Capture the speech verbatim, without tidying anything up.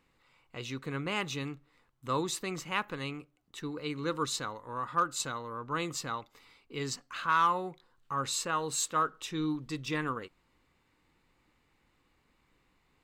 As you can imagine, those things happening to a liver cell or a heart cell or a brain cell is how our cells start to degenerate.